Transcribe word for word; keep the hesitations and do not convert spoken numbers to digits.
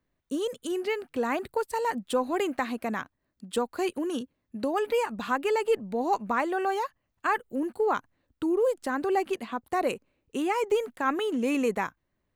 ᱤᱧ ᱤᱧᱨᱮᱱ ᱠᱞᱟᱭᱮᱱᱴ ᱠᱚ ᱥᱟᱞᱟᱜ ᱡᱚᱦᱚᱲᱤᱧ ᱛᱟᱦᱮᱸ ᱠᱟᱱᱟ ᱡᱚᱠᱷᱮᱡ ᱩᱱᱤ ᱫᱚᱞ ᱨᱮᱭᱟᱜ ᱵᱷᱟᱜᱮ ᱞᱟᱹᱜᱤᱫ ᱵᱚᱦᱚᱜ ᱵᱟᱭ ᱞᱚᱞᱚᱭᱟ ᱟᱨ ᱩᱱᱠᱩᱣᱟᱜ ᱛᱩᱨᱩᱭ ᱪᱟᱸᱫᱳ ᱞᱟᱹᱜᱤᱫ ᱦᱟᱯᱛᱟᱨᱮ ᱮᱭᱟᱭ ᱫᱤᱱ ᱠᱟᱹᱢᱤᱭ ᱞᱟᱹᱭ ᱞᱮᱫᱟ ᱾